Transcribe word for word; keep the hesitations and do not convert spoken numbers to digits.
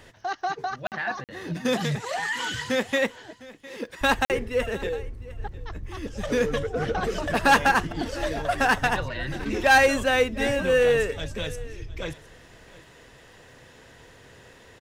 What happened? I did it. Guys, I did it. Guys, guys, guys.